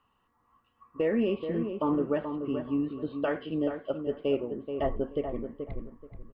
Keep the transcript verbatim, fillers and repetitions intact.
Variations on the recipe use the starchiness of potatoes as a thickener.